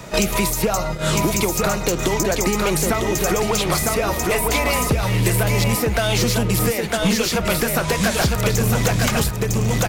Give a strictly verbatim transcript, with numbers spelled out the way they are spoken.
Artificial, o que eu canto é de outra dimensão, o flow é espacial. Dez anos nisso então é justo dizer, melhores rappers dessa década, dedo nunca